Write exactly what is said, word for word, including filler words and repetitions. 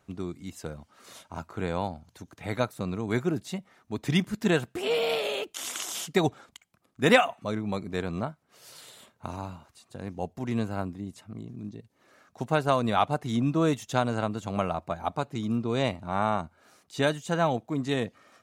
도 있어요. 아 그래요? 두 대각선으로 왜 그렇지? 뭐 드리프트를 해서 삐익 되고 내려 막 이러고 막 내렸나? 아 진짜 멋부리는 사람들이 참 이 문제. 구팔사오 님 아파트 인도에 주차하는 사람도 정말 나빠요. 아파트 인도에 아 지하 주차장 없고 이제